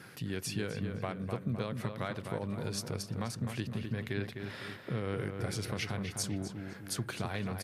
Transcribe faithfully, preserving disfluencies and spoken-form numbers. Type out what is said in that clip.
die jetzt hier in Baden-Württemberg verbreitet worden ist, dass die Maskenpflicht nicht mehr gilt, das ist wahrscheinlich zu, zu klein und